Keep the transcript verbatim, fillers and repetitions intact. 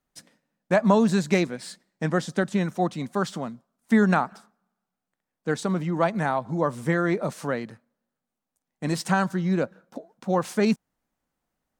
that Moses gave us in verses thirteen and fourteen. First one, fear not. There are some of you right now who are very afraid. And it's time for you to pour faith